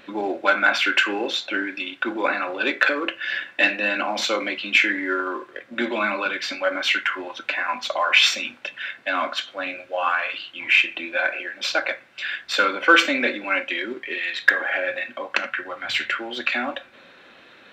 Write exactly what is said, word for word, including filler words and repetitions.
Google Webmaster Tools through the Google Analytics code, and then also making sure your Google Analytics and Webmaster Tools accounts are synced. And I'll explain why you should do that here in a second. So the first thing that you want to do is go ahead and open up your Webmaster Tools account.